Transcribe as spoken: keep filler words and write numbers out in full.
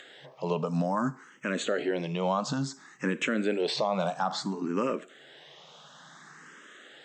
a little bit more, and I start hearing the nuances, and it turns into a song that I absolutely love.